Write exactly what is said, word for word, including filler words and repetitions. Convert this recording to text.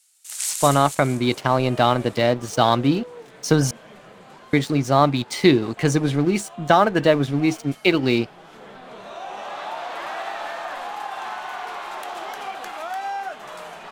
spun off from the Italian Dawn of the Dead Zombie. So originally Zombie two, because it was released, Dawn of the Dead was released in Italy.